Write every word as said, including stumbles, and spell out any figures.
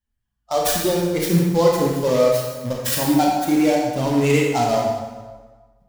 Oxygen is important for some bacteria don't need it at all.